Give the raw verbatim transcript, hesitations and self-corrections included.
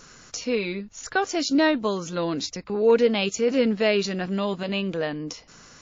two. Scottish nobles launched a coordinated invasion of northern England.